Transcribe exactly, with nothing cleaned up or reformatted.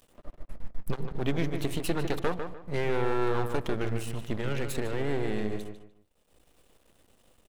Non, au début je m'étais fixé vingt-quatre heures et euh, en fait bah, je me suis senti bien, j'ai accéléré et